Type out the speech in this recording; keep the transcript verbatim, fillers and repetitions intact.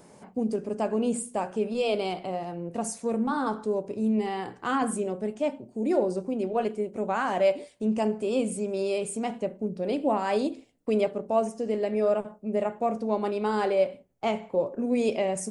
appunto il protagonista che viene ehm, trasformato in asino perché è curioso, quindi vuole te- provare incantesimi e si mette appunto nei guai. Quindi a proposito del mio ra- del rapporto uomo-animale, ecco, lui eh,